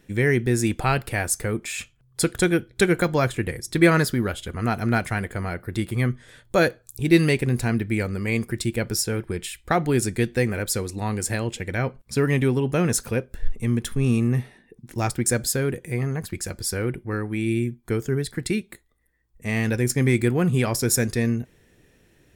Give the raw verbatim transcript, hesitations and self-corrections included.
very busy podcast coach took took a, took a couple extra days. To be honest, we rushed him. I'm not I'm not trying to come out critiquing him, but he didn't make it in time to be on the main critique episode, which probably is a good thing. That episode was long as hell. Check it out. So we're going to do a little bonus clip in between last week's episode and next week's episode where we go through his critique. And I think it's going to be a good one. He also sent in